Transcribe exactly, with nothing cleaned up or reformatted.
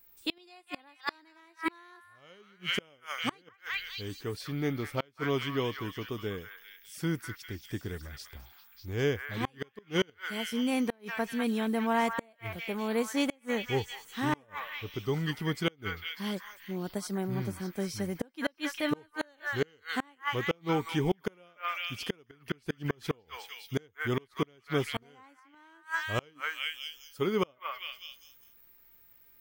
ゆみです。よろしくお願いします。はい、ゆみちゃん。はい。えー、今日新年度最初の授業ということで、スーツ着てきてくれました。ねえ、ありがとうね。いや、新年度一発目に呼んでもらえて、とても嬉しいです。お、はい。やっぱりどんげ気持ちなんだよ。はい。もう私も山本さんと一緒でドキドキしてます。ねえ。はい。またあの、基本から、一から勉強していきましょう。ね。よろしくお願いしますね。お願いします。はい。それでは、